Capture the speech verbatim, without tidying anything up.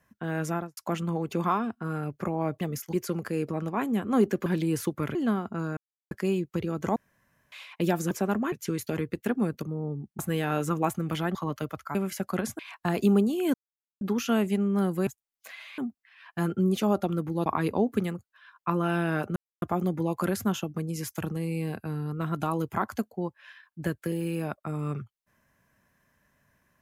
зараз кожного утюга про підсумки і планування. Ну і типу взагалі супер такий період року. Я взагалі це нормально, цю історію підтримую, тому власне я за власним бажанням слухала той подкаст. Виявився корисним. І мені дуже він виявився. Нічого там не було eye-opening, але напевно було корисно, щоб мені зі сторони нагадали практику, де ти